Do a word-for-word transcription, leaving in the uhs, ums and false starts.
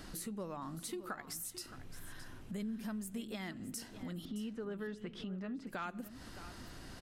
who belong to Christ. Then comes the end, when he delivers the kingdom to God the Father,